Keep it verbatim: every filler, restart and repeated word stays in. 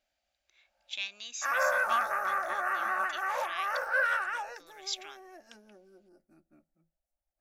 Janice recently opened a new deep-fried pavlova restaurant.